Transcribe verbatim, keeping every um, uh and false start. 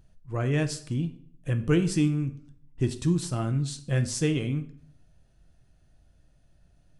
Raevsky, embracing his two sons and saying,